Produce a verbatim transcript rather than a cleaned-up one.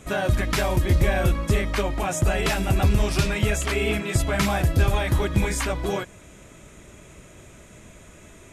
Когда убегают те, кто постоянно нам нужен, и если им не споймать, давай хоть мы с тобой.